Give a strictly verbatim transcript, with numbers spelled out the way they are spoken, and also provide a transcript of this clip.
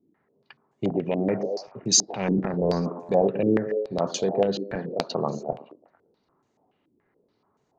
He divided his time among Bel Air, Las Vegas, and Atlanta.